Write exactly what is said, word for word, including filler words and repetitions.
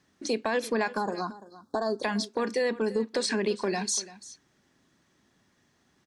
La principal fue la carga, para el transporte de productos agrícolas.